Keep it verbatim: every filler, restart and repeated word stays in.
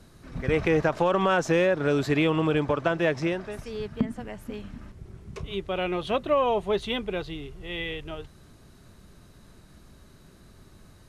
¿Crees que de esta forma se reduciría un número importante de accidentes? Sí, pienso que sí. Y para nosotros fue siempre así. Eh, no...